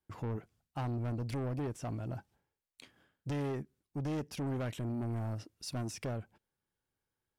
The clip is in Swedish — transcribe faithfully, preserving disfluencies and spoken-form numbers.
människor använder droger i ett samhälle. Det, och det tror ju verkligen många svenskar